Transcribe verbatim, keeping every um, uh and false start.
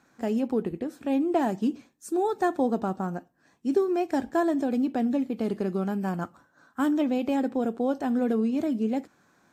கையை போட்டுக்கிட்டு ஃப்ரெண்ட் ஆகி ஸ்மூத்தா போக பார்ப்பாங்க. இதுவுமே கற்காலம் தொடங்கி பெண்கள் கிட்ட இருக்கிற குணம் தானா. ஆண்கள் வேட்டையாட போறப்போ தங்களோட உயிரை இழ